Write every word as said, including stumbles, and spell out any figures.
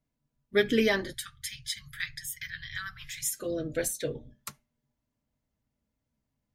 Ridley undertook teaching practice at an elementary school in Bristol.